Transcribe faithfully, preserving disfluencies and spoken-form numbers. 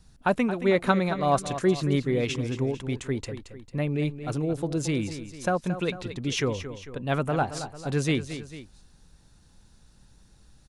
I think that we are coming at last to treat inebriation as it ought to be treated, namely, as an awful disease, self-inflicted to be sure, but nevertheless, a disease.